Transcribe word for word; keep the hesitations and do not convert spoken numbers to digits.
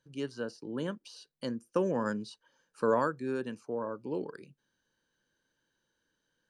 gives us limps and thorns for our good and for our glory.